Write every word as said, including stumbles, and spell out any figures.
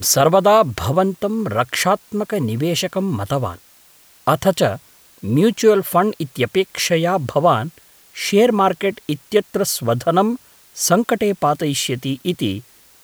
सर्वदा भवन्तं रक्षात्मकनिवेशकं मतवान्, अथ च म्यूचुयल् फण्ड् इत्यपेक्षया भवान् शेर् मार्केट् इत्यत्र स्वधनं सङ्कटे पातयिष्यति इति।